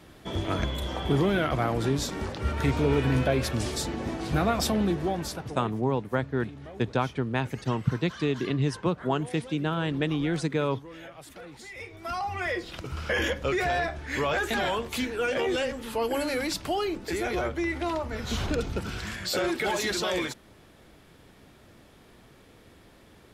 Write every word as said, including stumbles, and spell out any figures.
Right. We're running out of houses. People are living in basements. Now that's only one step away. On world record that Doctor Maffetone predicted in his book one fifty-nine many years ago. Okay, yeah, right, come on, keep it on, let him, I want to hear his point. Is that like being Amish? So, what are you saying?